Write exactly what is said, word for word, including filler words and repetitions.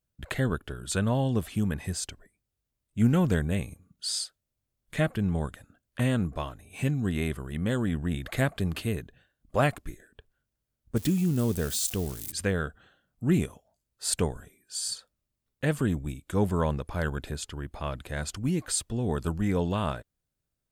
characters in all of human history. You know their names: Captain Morgan, Anne Bonny, Henry Avery, Mary Read, Captain Kidd, Blackbeard. But do you know their stories, their real stories? Every week over on the Pirate History Podcast, we explore the real lives